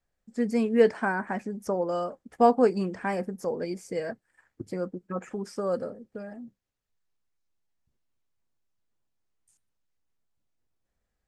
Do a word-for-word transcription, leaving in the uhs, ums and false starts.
最近乐坛还是走了，包括影坛也是走了一些这个比较出色的。对，